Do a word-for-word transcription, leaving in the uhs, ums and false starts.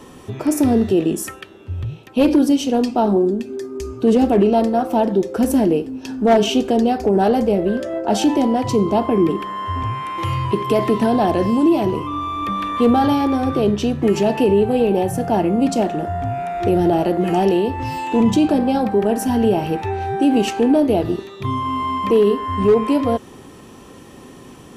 दुःख सहन केलीस. हे तुझे श्रम पाहून तुझ्या वडिलांना फार दुःख झाले व अशी कन्या कोणाला द्यावी अशी त्यांना चिंता पडली. इतक्यात तिथं नारद मुनी आले. हिमालयानं त्यांची पूजा केली व येण्याचं कारण विचारलं. तेव्हा नारद म्हणाले, तुमची कन्या उपवर झाली आहे, ती विष्णूंना द्यावी. ते योग्य वर